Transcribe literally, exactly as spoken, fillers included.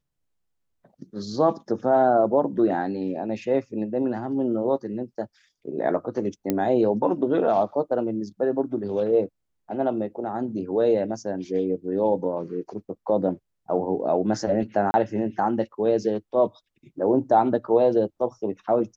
بالظبط. فبرضه يعني انا شايف ان ده من اهم النقاط، ان انت العلاقات الاجتماعيه، وبرضه غير العلاقات، انا بالنسبه لي برضه الهوايات. انا لما يكون عندي هوايه مثلا زي الرياضه، زي كره القدم، او او مثلا انت، أنا عارف ان انت عندك هوايه زي الطبخ. لو انت عندك هوايه زي الطبخ، بتحاول